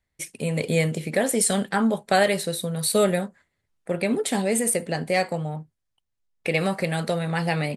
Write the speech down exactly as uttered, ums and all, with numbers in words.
identificar si son ambos padres o es uno solo, porque muchas veces se plantea como queremos que no tome más la medicación